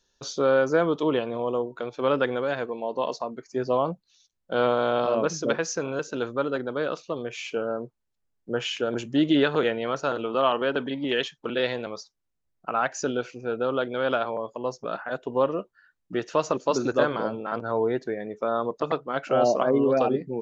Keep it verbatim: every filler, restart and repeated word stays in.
بس زي ما بتقول يعني، هو لو كان في بلد أجنبية هيبقى الموضوع أصعب بكتير طبعا. آه، اه بس بالظبط. بحس إن الناس اللي في بلد أجنبية أصلا مش مش مش بيجي ياخد يعني، مثلا اللي في دولة عربية ده بيجي يعيش الكلية هنا مثلا، على عكس اللي في دولة أجنبية لا، هو خلاص بقى حياته بره، بيتفصل فصل بالظبط تام اه. عن عن هويته يعني. فمتفق معاك شوية اه الصراحة في ايوه النقطة على دي.